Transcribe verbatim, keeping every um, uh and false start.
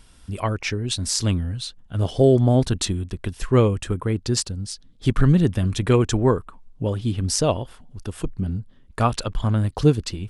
the archers and slingers, and the whole multitude that could throw to a great distance, he permitted them to go to work, while he himself, with the footmen, got upon an acclivity